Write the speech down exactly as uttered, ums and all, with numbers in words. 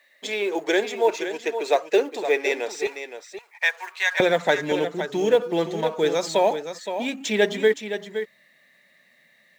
O grande motivo de ter que usar tanto veneno assim é porque a galera faz monocultura, planta uma coisa só e tira a divertida.